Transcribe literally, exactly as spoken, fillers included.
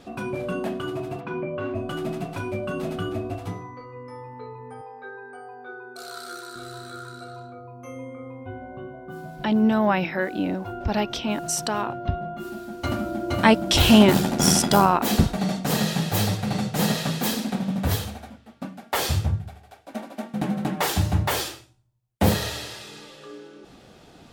I know I hurt you, but I can't stop. I can't stop.